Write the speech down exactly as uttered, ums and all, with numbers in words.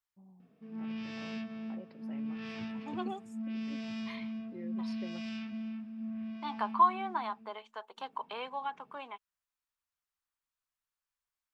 ああ、なるほど。ありがとうございます。いろいろしてます。なんかこういうのやってる人って結構英語が得意な